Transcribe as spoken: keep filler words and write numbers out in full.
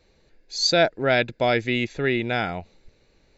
Set red by V three now.